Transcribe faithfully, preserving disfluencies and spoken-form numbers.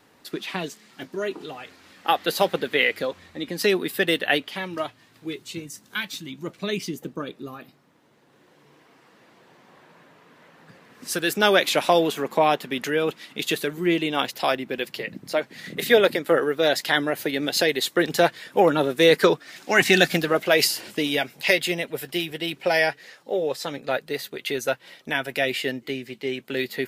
which has a brake light up the top of the vehicle, and you can see that we fitted a camera which is actually replaces the brake light. So there's no extra holes required to be drilled. It's just a really nice tidy bit of kit. So if you're looking for a reverse camera for your Mercedes Sprinter or another vehicle, or if you're looking to replace the um, head unit with a D V D player or something like this, which is a navigation, D V D, Bluetooth,